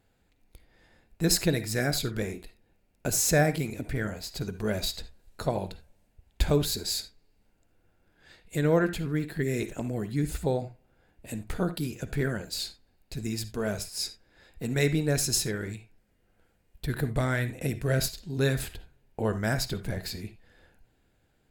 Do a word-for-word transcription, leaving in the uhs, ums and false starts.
This can exacerbate a sagging appearance to the breast called ptosis. In order to recreate a more youthful and perky appearance to these breasts, it may be necessary to combine a breast lift or mastopexy